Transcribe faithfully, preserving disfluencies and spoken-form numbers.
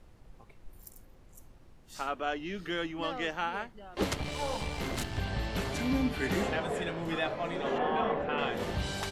Okay. How about you, girl? You want to no, get high? No, no. Oh. Too pretty. I haven't seen a movie that funny in a long time.